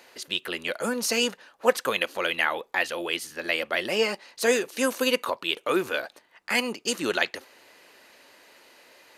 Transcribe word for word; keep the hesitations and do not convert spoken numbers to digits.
this vehicle in your own save, what's going to follow now, as always, is a layer by layer, so feel free to copy it over. And if you would like to